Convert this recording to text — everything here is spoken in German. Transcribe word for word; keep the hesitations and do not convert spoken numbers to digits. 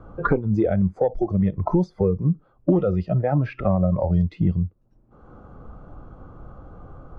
können Sie einem vorprogrammierten Kurs folgen oder sich an Wärmestrahlern orientieren.